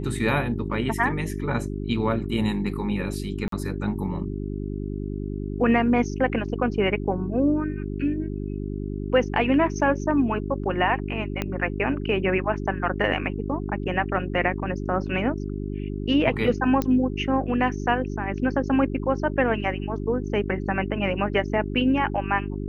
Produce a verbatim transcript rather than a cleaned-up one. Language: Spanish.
tu ciudad, en tu país, ¿qué Ajá. mezclas igual tienen de comidas y que no sea tan común? Una mezcla que no se considere común. mm, Pues hay una salsa muy popular en, en mi región, que yo vivo hasta el norte de México, aquí en la frontera con Estados Unidos. Y Ok, aquí usamos mucho una salsa. Es una salsa muy picosa, pero añadimos dulce y precisamente añadimos ya sea piña o mango.